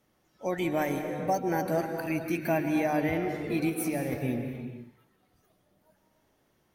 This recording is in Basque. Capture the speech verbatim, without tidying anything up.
Hori bai, bat nator kritikariaren iritziarekin.